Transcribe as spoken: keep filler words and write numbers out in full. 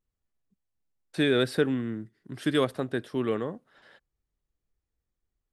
Sí, debe ser un un sitio bastante chulo, ¿no?